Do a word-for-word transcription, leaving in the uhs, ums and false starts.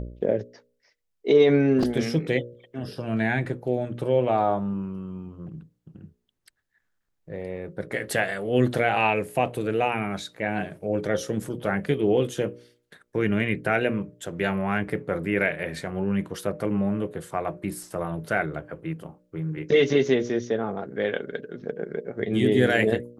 certo. Allo stesso Ehm, tempo non sono neanche contro la... mm, eh, perché, cioè, oltre al fatto dell'ananas, che è- oltre ad essere un frutto è anche dolce, poi noi in Italia m- ci abbiamo anche, per dire, eh, siamo l'unico stato al mondo che fa la pizza alla Nutella, capito? Quindi sì, sì, sì, sì, sì, no, no, è vero, è vero, è vero, è vero. io Quindi direi che